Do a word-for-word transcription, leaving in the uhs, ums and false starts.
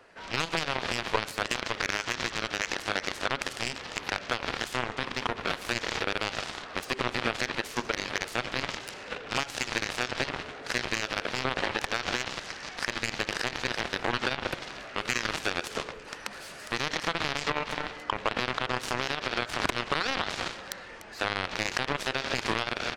Carlos era titular